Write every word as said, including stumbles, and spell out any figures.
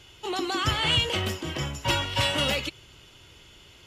My mind.